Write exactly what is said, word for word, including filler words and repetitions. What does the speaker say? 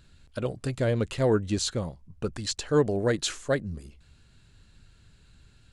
I don't think I am a coward, Giscon, but these terrible rites frighten me.